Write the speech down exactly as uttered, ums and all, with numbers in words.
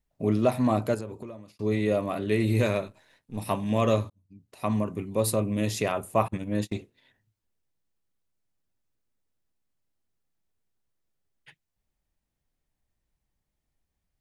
واللحمة كذا باكلها مشوية مقلية محمرة، تحمر بالبصل ماشي، على الفحم ماشي.